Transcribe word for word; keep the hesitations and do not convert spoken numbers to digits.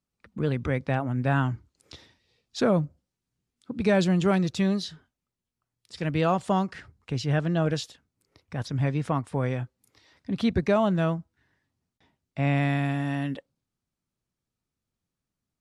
Really break that one down. So, hope you guys are enjoying the tunes. It's going to be all funk, in case you haven't noticed. Got some heavy funk for you. Going to keep it going, though. And